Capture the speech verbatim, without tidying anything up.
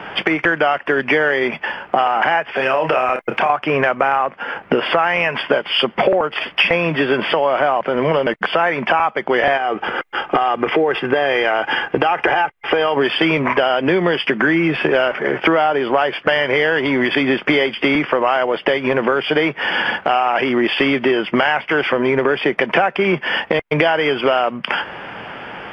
Speaker, Doctor Jerry uh, Hatfield, uh, talking about the science that supports changes in soil health. And what an exciting topic we have uh, before us today. Uh, Doctor Hatfield received uh, numerous degrees uh, throughout his lifespan here. He received his P H D from Iowa State University. Uh, he received his master's from the University of Kentucky and got his uh,